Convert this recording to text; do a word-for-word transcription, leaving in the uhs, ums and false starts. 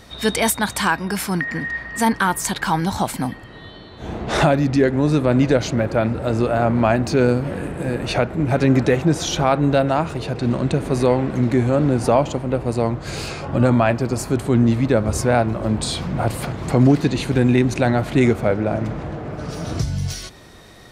wird erst nach Tagen gefunden. Sein Arzt hat kaum noch Hoffnung. Die Diagnose war niederschmetternd. Also er meinte, ich hatte einen Gedächtnisschaden danach. Ich hatte eine Unterversorgung im Gehirn, eine Sauerstoffunterversorgung. Und er meinte, das wird wohl nie wieder was werden. Und hat vermutet, ich würde ein lebenslanger Pflegefall bleiben.